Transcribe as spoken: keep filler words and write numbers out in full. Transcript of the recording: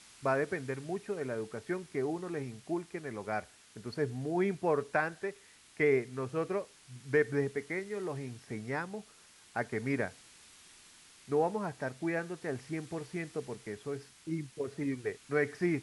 va a depender mucho de la educación que uno les inculque en el hogar. Entonces es muy importante que nosotros desde pequeños los enseñamos a que, mira, no vamos a estar cuidándote al cien por ciento porque eso es imposible, no existe.